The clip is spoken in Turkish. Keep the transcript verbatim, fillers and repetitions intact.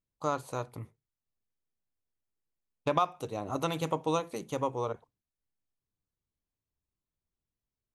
Bu kadar sertim. Kebaptır yani. Adana kebap olarak değil, kebap olarak.